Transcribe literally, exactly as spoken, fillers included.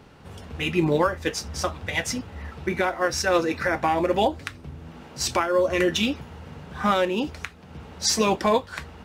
maybe more if it's something fancy. We got ourselves a Crabominable, Spiral Energy, Honey, Slowpoke,